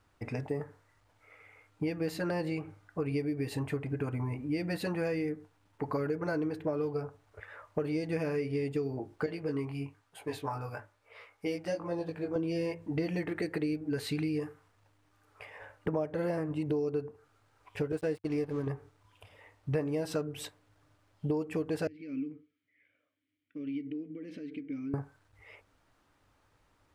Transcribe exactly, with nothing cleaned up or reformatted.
देख लेते हैं। ये बेसन है जी, और ये भी बेसन छोटी कटोरी में। ये बेसन जो है ये पकौड़े बनाने में इस्तेमाल होगा, और ये जो है ये जो कड़ी बनेगी उसमें इस्तेमाल होगा। एक जग मैंने तकरीबन ये डेढ़ लीटर के करीब लस्सी ली है। टमाटर हैं जी दो अदद छोटे साइज़ के लिए थे मैंने। धनिया सब्ज़ दो छोटे साइज़ के आलू, और ये दो बड़े साइज़ के प्याज हैं।